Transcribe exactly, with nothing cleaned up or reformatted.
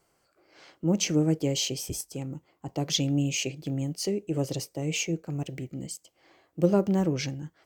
мочевыводящей системы, а также имеющих деменцию и возрастающую коморбидность. Было обнаружено,